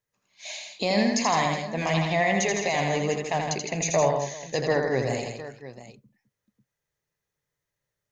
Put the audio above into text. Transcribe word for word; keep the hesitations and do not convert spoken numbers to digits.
In time, the Meinheringer family would come to control the Burgerlei.